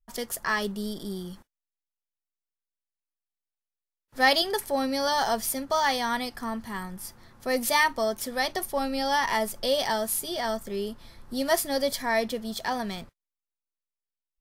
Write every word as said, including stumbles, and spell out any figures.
suffix I D E. Writing the formula of simple ionic compounds. For example, to write the formula as A L C L three, you must know the charge of each element.